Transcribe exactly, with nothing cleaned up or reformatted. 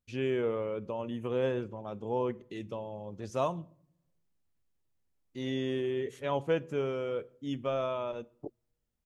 euh, dans l'ivresse, dans la drogue et dans des armes. Et, et en fait, euh, il va